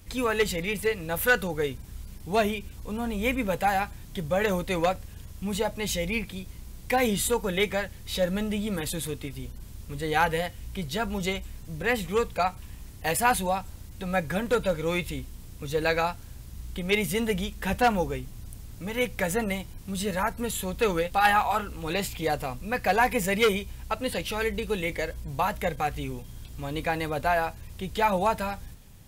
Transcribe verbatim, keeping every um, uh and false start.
की वाले शरीर से नफरत हो गई। वही उन्होंने ये भी बताया कि बड़े होते वक्त मुझे अपने शरीर की कई हिस्सों को लेकर शर्मिंदगी महसूस होती थी। मुझे याद है कि जब मुझे ब्रेस्ट ग्रोथ का एहसास हुआ तो मैं घंटों तक रोई थी। मुझे लगा कि मेरी ज़िंदगी ख़त्म हो गई। मेरे एक कज़न ने मुझे रात में सोते हुए पाया और मोलेस्ट किया था। मैं कला के ज़रिए ही अपनी सेक्सुअलिटी को लेकर बात कर पाती हूँ। मोनिका ने बताया कि क्या हुआ था